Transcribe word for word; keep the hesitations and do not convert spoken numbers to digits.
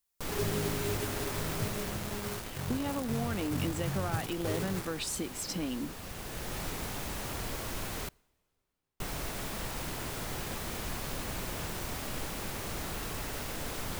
We have a warning in Zechariah eleven, verse sixteen.